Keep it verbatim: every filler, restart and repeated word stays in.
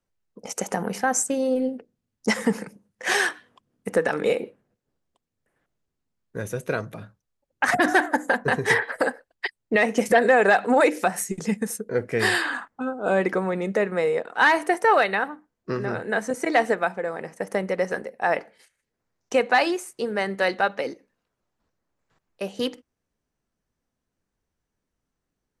Esta está muy fácil. Esta también. No, esa es trampa. No, es que están de verdad muy fáciles. Ok. A ver, como un intermedio. Ah, esta está buena. No, Ujú. no sé si la sepas, pero bueno, esta está interesante. A ver, ¿qué país inventó el papel? Egipto.